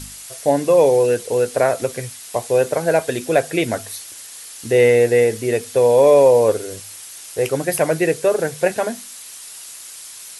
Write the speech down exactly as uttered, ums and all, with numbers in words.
fondo o, de, o detrás, lo que pasó detrás de la película Clímax, de, del director, de, ¿cómo es que se llama el director? Refréscame.